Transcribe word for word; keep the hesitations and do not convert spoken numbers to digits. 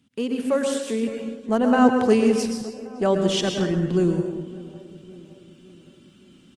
eighty-first Street, let him out, please, yelled the shepherd in blue.